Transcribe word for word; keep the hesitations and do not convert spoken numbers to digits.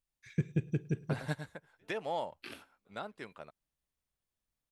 でも、なんていうんかな。